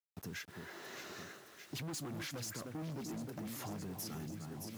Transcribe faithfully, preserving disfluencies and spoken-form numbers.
Ich muss meiner Schwester unbedingt ein Vorbild sein.